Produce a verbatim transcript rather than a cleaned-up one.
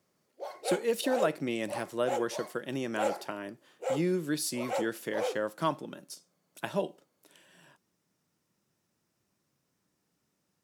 So if you're like me and have led worship for any amount of time, you've received your fair share of compliments. I hope.